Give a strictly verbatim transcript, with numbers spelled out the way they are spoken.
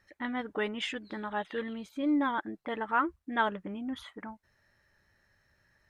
Ama deg wayen icudden ɣer tulmisin neɣ n talɣa neɣ lebni n usefru.